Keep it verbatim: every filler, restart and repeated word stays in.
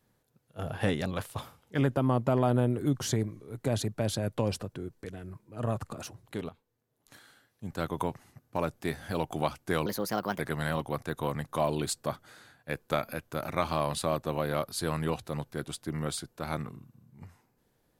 äh, heidän leffa. Eli tämä on tällainen yksi käsi pesee toista tyyppinen ratkaisu. Kyllä. Niin tämä koko paletti elokuvateollisuus, elokuvan tekeminen elokuvan teko on niin kallista, että, että rahaa on saatava ja se on johtanut tietysti myös sitten tähän